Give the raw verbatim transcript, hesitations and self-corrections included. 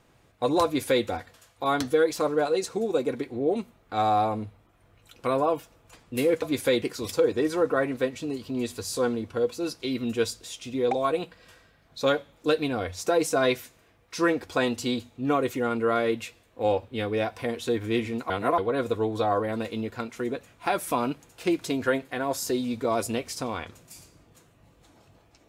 I'd love your feedback. I'm very excited about these. Ooh, they get a bit warm. Um, but I love Neopixel your feed pixels too. These are a great invention that you can use for so many purposes, even just studio lighting. So let me know. Stay safe, drink plenty, not if you're underage, or you know, without parent supervision. I don't know, whatever the rules are around that in your country, but have fun, keep tinkering, and I'll see you guys next time.